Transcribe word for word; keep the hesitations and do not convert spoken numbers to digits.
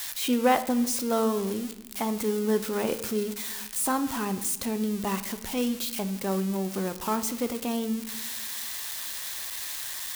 She read them slowly and deliberately, sometimes turning back a page and going over a part of it again.